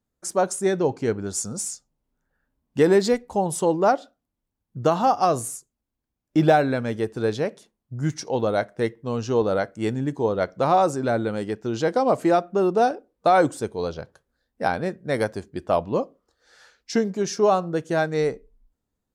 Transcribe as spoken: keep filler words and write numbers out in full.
Xbox diye de okuyabilirsiniz. Gelecek konsollar daha az ilerleme getirecek. Güç olarak, teknoloji olarak, yenilik olarak daha az ilerleme getirecek ama fiyatları da daha yüksek olacak. Yani negatif bir tablo. Çünkü şu andaki hani